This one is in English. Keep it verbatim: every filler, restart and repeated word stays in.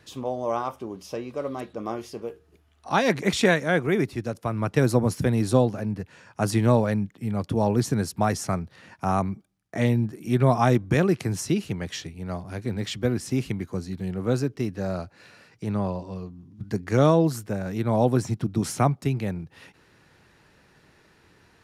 smaller afterwards. So you've got to make the most of it. I actually I agree with you that when Matteo is almost twenty years old, and as you know, and you know, to our listeners, my son, um, and you know, I barely can see him. Actually, you know, I can actually barely see him because you know, university, the, you know, the girls, the you know, always need to do something, and